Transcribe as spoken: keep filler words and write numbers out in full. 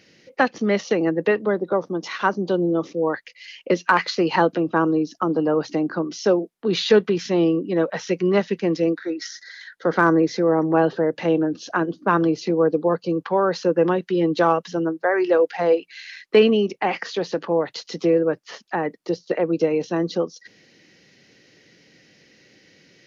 That's missing, and the bit where the government hasn't done enough work is actually helping families on the lowest income. So we should be seeing, you know, a significant increase for families who are on welfare payments and families who are the working poor. So they might be in jobs on very low pay. They need extra support to deal with uh, just the everyday essentials.